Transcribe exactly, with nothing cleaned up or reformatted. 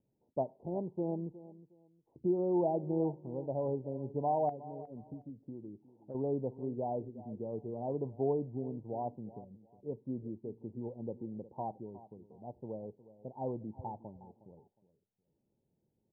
But Cam Sims, Spiro Agnew, or whatever the hell his name is, Jamal Agnew, and T T Cutie are really the three guys that you can go to. And I would avoid James Washington if Juju sits, because he will end up being the popular sleeper. That's the way that I would be tackling this slate.